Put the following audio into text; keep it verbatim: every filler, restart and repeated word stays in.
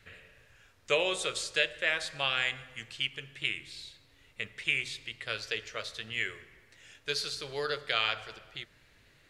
Those of steadfast mind you keep in peace, in peace because they trust in you. This is the word of God for the people.